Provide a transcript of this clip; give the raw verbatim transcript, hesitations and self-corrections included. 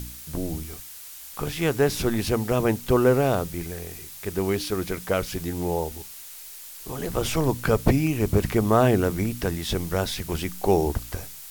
buio. Così adesso gli sembrava intollerabile che dovessero cercarsi di nuovo. Voleva solo capire perché mai la vita gli sembrasse così corta